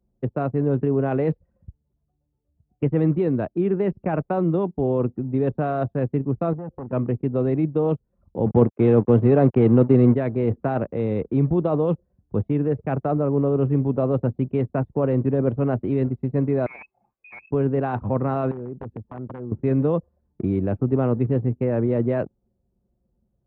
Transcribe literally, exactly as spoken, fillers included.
que está haciendo el tribunal es, que se me entienda, ir descartando por diversas eh, circunstancias, porque han prescrito delitos o porque lo consideran que no tienen ya que estar eh, imputados, pues ir descartando a algunos de los imputados, así que estas cuarenta y nueve personas y veintiséis entidades después de la jornada de hoy pues se están reduciendo, y las últimas noticias es que había ya